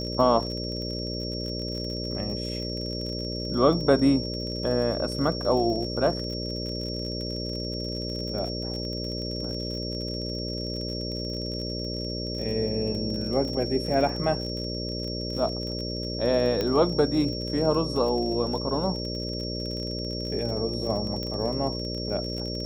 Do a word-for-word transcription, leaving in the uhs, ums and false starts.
اه ماشي. الوجبة دي آه، أسماك أو فراخ؟ لا. ماشي. آه، الوجبة دي فيها لحمة؟ لا. آه، الوجبة دي فيها رز أو مكرونة؟ فيها رز أو مكرونة؟ لا.